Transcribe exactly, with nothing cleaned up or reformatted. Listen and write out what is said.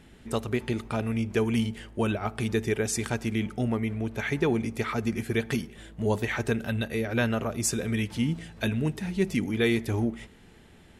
تطبيق القانون الدولي والعقيدة الراسخة للأمم المتحدة والاتحاد الإفريقي، موضحة أن إعلان الرئيس الأمريكي المنتهية ولايته